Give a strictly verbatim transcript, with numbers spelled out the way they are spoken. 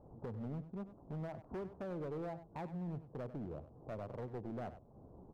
dos ministros, una fuerza de tarea administrativa para recopilar